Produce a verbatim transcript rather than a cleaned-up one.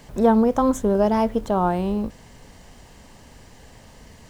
ยังไม่ต้องซื้อก็ได้พี่จอย